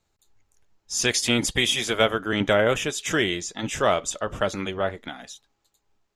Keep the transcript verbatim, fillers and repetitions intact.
Sixteen species of evergreen dioecious trees and shrubs are presently recognized.